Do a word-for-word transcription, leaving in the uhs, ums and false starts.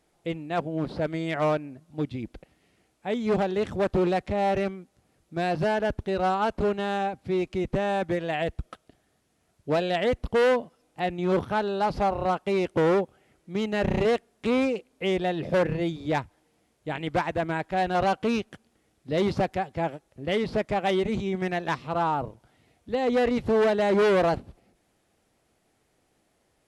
إنه سميع مجيب. أيها الإخوة الأكارم، ما زالت قراءتنا في كتاب العتق، والعتق أن يخلص الرقيق من الرق إلى الحرية، يعني بعدما كان رقيق ليس ك... ليس كغيره من الأحرار، لا يرث ولا يورث،